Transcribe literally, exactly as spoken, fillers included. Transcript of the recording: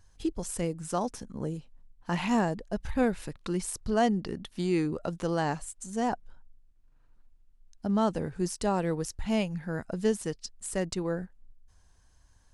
People say exultantly, I had a perfectly splendid view of the last Zepp. A mother whose daughter was paying her a visit said to her,